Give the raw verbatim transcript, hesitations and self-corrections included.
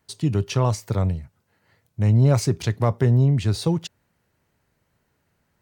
do čela strany. Není asi překvapením, že současně